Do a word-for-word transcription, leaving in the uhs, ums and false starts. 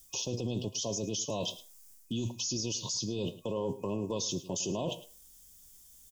perfeitamente o que estás a gastar e o que precisas de receber para o, para o negócio funcionar.